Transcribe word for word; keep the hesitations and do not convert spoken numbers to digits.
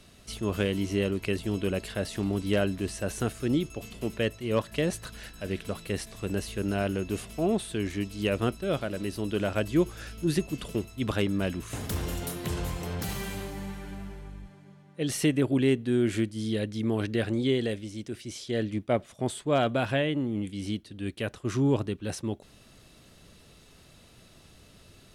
Réalisée à l'occasion de la création mondiale de sa symphonie pour trompette et orchestre avec l'Orchestre National de France, jeudi à vingt heures à la Maison de la Radio, nous écouterons Ibrahim Malouf. Elle s'est déroulée de jeudi à dimanche dernier, la visite officielle du pape François à Bahreïn, une visite de quatre jours, déplacement